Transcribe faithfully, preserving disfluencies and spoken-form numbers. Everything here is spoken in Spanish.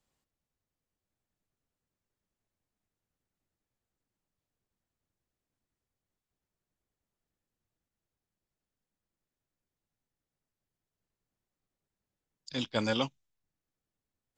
El Canelo.